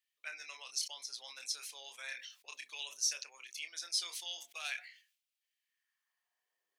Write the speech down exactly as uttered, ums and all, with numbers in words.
depending on what the sponsors want and so forth, and what the goal of the setup of the team is and so forth. But